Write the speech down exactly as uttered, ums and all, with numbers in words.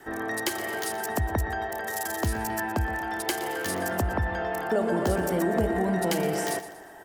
locutor t v punto es